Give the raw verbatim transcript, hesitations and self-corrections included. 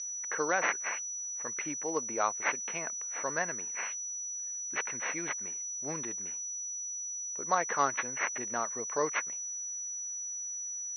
caresses from people of the opposite camp, from enemies. This confused me, wounded me, but my conscience did not reproach me.